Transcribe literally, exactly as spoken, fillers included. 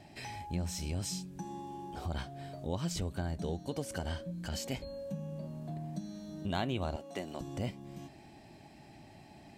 よしよし。ほら、お箸置かないと落っことすから貸して。何笑ってんのって。